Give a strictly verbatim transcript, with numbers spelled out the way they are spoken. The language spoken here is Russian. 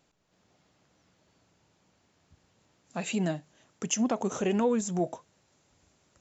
афина почему такой хреновый звук